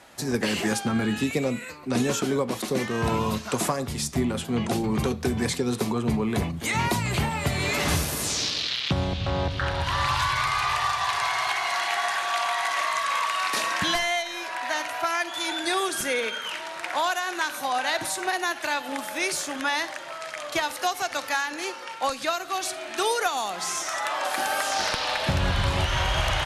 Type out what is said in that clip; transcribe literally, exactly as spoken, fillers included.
Τη δεκαετία στην Αμερική και να, να νιώσω λίγο από αυτό το, το funky στυλ, ας πούμε, που τότε διασκέδαζε τον κόσμο πολύ. Play that funky music. Ώρα να χορέψουμε, να τραγουδήσουμε και αυτό θα το κάνει ο Γιώργος Ντούρος.